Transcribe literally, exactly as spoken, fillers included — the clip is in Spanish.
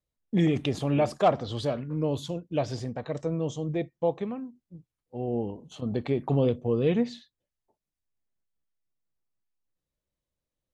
¿Y de qué son las cartas? O sea, no son, las sesenta cartas no son de Pokémon o son de qué, como de poderes.